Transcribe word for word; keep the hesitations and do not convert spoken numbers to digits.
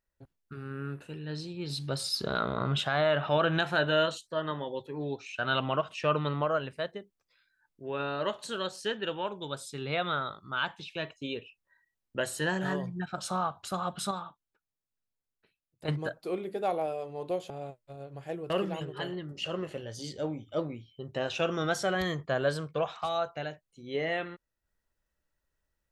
مم، في اللذيذ بس آه، مش عارف حوار النفق ده يا اسطى، انا ما بطيقوش. انا لما رحت شرم المره اللي فاتت ورحت راس سدر برضه، بس اللي هي ما ما قعدتش فيها كتير. بس لا لا لا، اه. النفق صعب صعب صعب. طب ما انت تقول لي كده على موضوع ش- ما حلو، تحكي شرم لي يا عنه طيب. معلم، شرم في اللذيذ قوي قوي. انت شرم مثلا انت لازم تروحها تلات ايام.